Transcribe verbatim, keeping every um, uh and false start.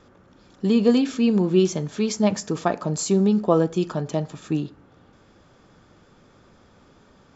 Legally free movies and free snacks to fight consuming quality content for free.